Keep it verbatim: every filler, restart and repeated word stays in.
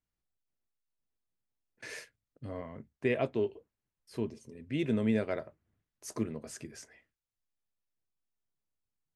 あーで、あと、そうですね。ビール飲みながら作るのが好きですね。